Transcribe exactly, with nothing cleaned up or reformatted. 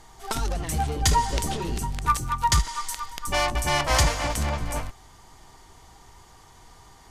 Organizing is the key.